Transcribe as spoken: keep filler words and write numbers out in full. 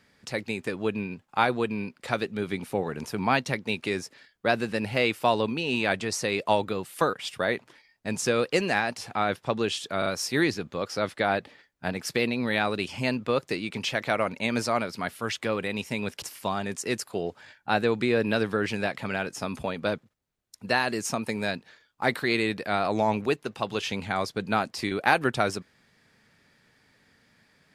technique that wouldn't I wouldn't covet moving forward. And so my technique is, rather than, hey, follow me, I just say, I'll go first, right? And so in that, I've published a series of books. I've got an expanding reality handbook that you can check out on Amazon. It was my first go at anything with fun. It's it's cool. Uh, there will be another version of that coming out at some point, but that is something that I created uh, along with the publishing house, but not to advertise it.